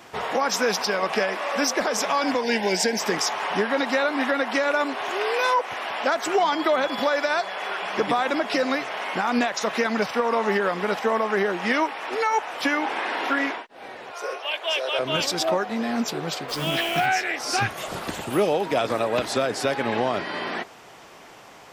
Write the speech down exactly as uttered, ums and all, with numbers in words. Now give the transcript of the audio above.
Watch this, Jim, okay? This guy's unbelievable, his instincts. You're going to get him, you're going to get him. Nope. That's one. Go ahead and play that. Goodbye to McKinley. Now next. Okay, I'm going to throw it over here. I'm going to throw it over here. You? Nope. Two, three. Is that, is that, uh, Missus Courtney Nance or Mister Jim Nance? The real old guys on that left side, second and one.